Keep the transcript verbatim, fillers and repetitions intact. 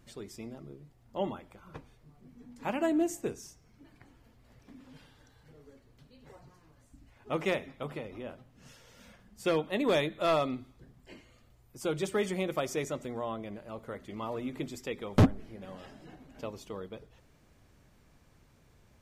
Actually seen that movie? Oh my gosh. How did I miss this? Okay, okay, yeah. So anyway, um, so just raise your hand if I say something wrong and I'll correct you. Molly, you can just take over and, you know, uh, tell the story. But